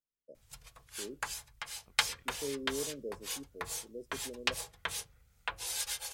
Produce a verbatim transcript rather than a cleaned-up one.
¿sí? Y se dividen en dos equipos. Los que tienen la